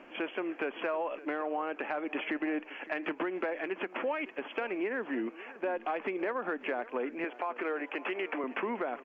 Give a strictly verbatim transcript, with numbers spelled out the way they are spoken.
system to sell marijuana, to have it distributed, and to bring back, and it's a quite a stunning interview that I think never hurt Jack Layton. His popularity continued to improve after